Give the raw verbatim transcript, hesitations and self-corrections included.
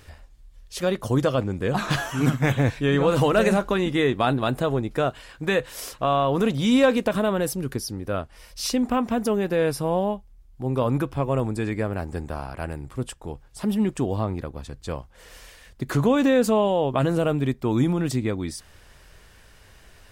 시간이 거의 다 갔는데요. 예, 워낙에 네. 사건이 이게 많, 많다 보니까. 근데, 아, 오늘은 이 이야기 딱 하나만 했으면 좋겠습니다. 심판 판정에 대해서 뭔가 언급하거나 문제 제기하면 안 된다라는 프로축구 삼십육 조 오 항이라고 하셨죠. 근데 그거에 대해서 많은 사람들이 또 의문을 제기하고 있습니다.